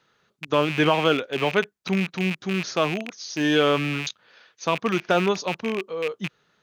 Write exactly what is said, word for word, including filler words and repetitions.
Dans des Marvel et ben, en fait, Tung Tung Tung Sahur, c'est, hem, c'est un peu le Thanos un peu, heu, hy